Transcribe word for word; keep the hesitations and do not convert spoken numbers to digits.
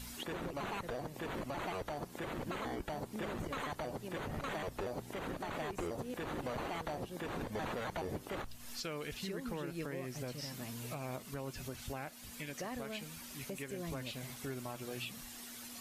So if you record a phrase that's uh, relatively flat in its inflection, you can give inflection through the modulation.